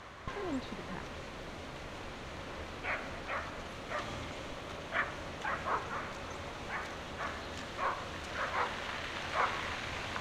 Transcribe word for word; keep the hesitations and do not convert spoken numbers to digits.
into the path.